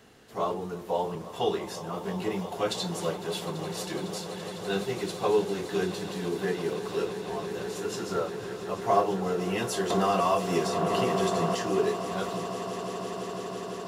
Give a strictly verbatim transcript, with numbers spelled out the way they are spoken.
Problem involving pulleys. Now, I've been getting questions like this from my students, and I think it's probably good to do a video clip on this. This is a, a problem where the answer is not obvious and you can't just intuit it. You have to